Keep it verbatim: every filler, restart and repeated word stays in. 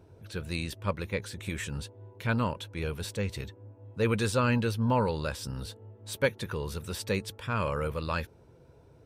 of these public executions cannot be overstated. They were designed as moral lessons, spectacles of the state's power over life.